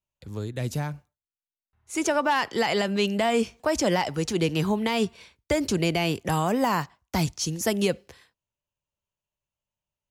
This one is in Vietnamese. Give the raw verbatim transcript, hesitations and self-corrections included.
với Đài Trang. Xin chào các bạn, lại là mình đây. Quay trở lại với chủ đề ngày hôm nay. Tên chủ đề này đó là tài chính doanh nghiệp.